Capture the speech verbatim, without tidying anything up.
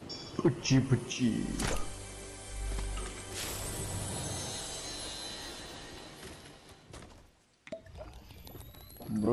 プチプチ。